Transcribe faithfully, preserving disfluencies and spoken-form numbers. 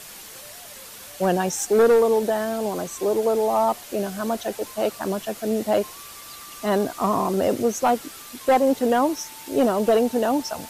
When I slid a little down, when I slid a little up, you know, how much I could take, how much I couldn't take. And um, it was like getting to know, you know, getting to know someone.